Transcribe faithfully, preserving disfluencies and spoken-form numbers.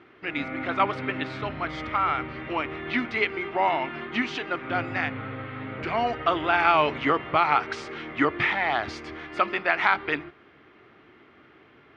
because I was spending so much time on you did me wrong, you shouldn't have done that. Don't allow your box, your past, something that happened